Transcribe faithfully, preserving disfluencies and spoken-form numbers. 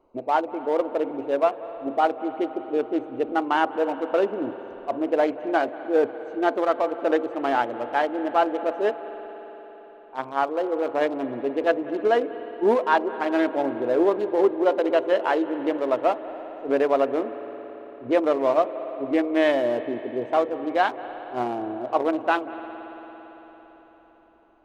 नेपाल के गौरव करे के विषय बा। नेपाल के, के, के जितना माया प्रेम हमके पड़े थी अपने के लगी सीना सीना चौड़ा कर चले के समय आ गया। काहे कि नेपाल जगह से हारल कहे नहीं मिलते, जगह से जीतल वो आज फाइनल में पहुँच गए। वो भी बहुत बुरा तरीका से आई जो गेम रहा था सवेरे वाला जो गेम रहा है वो गेम में साउथ अफ्रीका अफगानिस्तान